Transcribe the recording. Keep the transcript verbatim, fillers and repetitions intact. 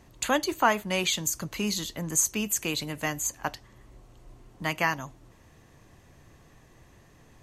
Twenty-five nations competed in the speed skating events at Nagano.